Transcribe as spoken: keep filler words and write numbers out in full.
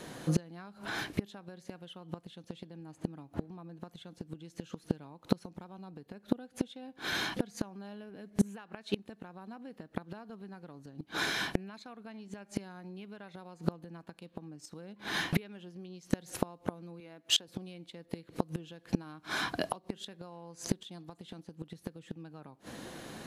Pierwsza wersja weszła w dwa tysiące siedemnastym roku, mamy dwa tysiące dwudziesty szósty rok, to są prawa nabyte, które chce się personel zabrać im te prawa nabyte, prawda, do wynagrodzeń. Nasza organizacja nie wyrażała zgody na takie pomysły. Wiemy, że ministerstwo planuje przesunięcie tych podwyżek na, od pierwszego stycznia dwa tysiące dwudziestego siódmego roku.